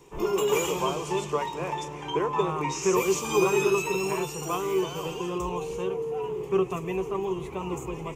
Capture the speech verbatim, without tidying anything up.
Ah, pero esos lugares ya los tenemos reservados, los eventos ya lo vamos a hacer, pero también estamos buscando pues